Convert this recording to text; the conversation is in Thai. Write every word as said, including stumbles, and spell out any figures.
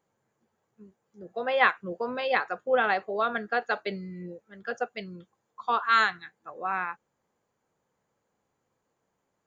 หนูก็ไม่อยากหนูก็ไม่อยากจะพูดอะไรเพราะว่ามันก็จะเป็นมันก็จะเป็นข้ออ้างอะแต่ว่า